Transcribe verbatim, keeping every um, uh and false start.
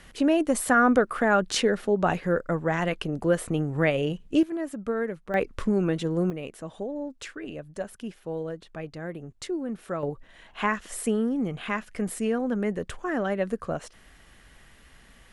She made the somber crowd cheerful by her erratic and glistening ray, even as a bird of bright plumage illuminates a whole tree of dusky foliage by darting to and fro, half seen and half concealed amid the twilight of the cluster.